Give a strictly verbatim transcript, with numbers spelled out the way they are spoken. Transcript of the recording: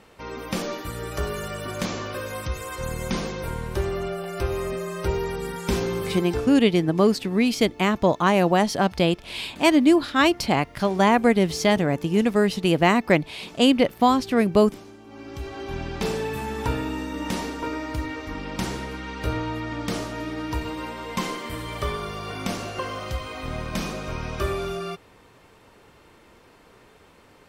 Included in the most recent Apple iOS update, and a new high-tech collaborative center at the University of Akron aimed at fostering both